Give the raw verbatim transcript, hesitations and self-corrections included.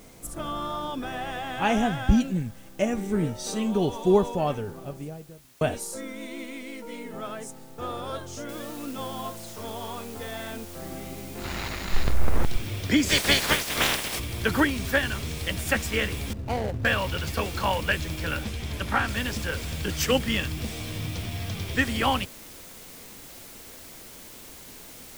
I have beaten every single forefather of the I W S. P C P Christmas, the Green Phantom, and Sexy Eddie all fell to the so-called legend killer, the Prime Minister, the champion, Viviani.